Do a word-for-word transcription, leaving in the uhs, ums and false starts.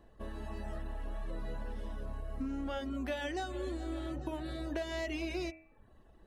मंगलम पुंडरी।